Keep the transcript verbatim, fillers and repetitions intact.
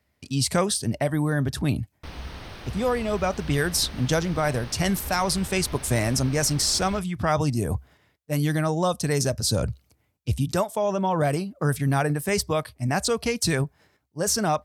the East Coast, and everywhere in between. If you already know about the Beards, and judging by their ten thousand Facebook fans, I'm guessing some of you probably do, then you're going to love today's episode. If you don't follow them already, or if you're not into Facebook, and that's okay too, listen up